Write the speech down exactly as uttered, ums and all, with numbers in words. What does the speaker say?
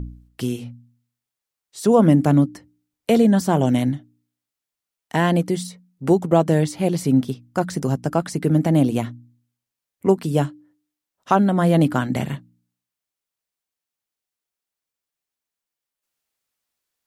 Ki. Suomentanut Elina Salonen. Äänitys Book Brothers Helsinki kaksituhattakaksikymmentäneljä. Lukija Hanna-Maija Nikander.